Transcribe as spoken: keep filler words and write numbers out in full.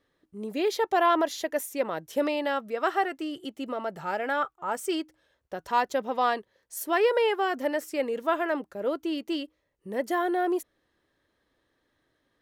निवेशपरामर्शकस्य माध्यमेन व्यवहरति इति मम धारणा आसीत्, तथा च भवान् स्वयमेव धनस्य निर्वहणं करोति इति न जानामि स्म।